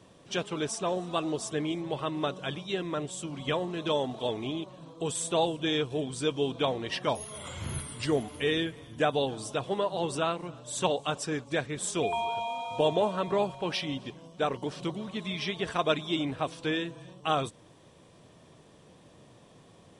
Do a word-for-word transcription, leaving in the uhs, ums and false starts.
حجت الاسلام و المسلمین محمد علی منصوریان دامغانی، استاد حوزه و دانشگاه. جمعه دوازدهم آذر ساعت ده صبح با ما همراه باشید در گفتگوی ویژه خبری این هفته از